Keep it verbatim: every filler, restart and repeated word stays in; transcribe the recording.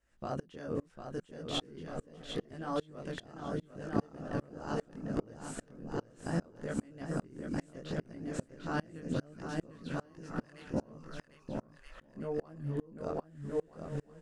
Father Joe, Father Joe, and all you other, and all you other, everlasting bliss. I hope there may never be, there may never be kind and well, kind and well, nor one who will go, nor one